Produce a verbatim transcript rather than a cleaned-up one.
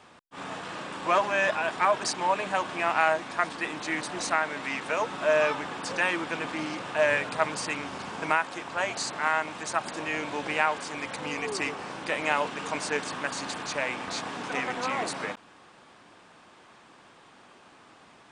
Well, we're out this morning helping out our candidate in Dewsbury, Simon Reeville. Uh, we, today we're going to be uh, canvassing the marketplace, and this afternoon we'll be out in the community getting out the Conservative message for change here in Dewsbury.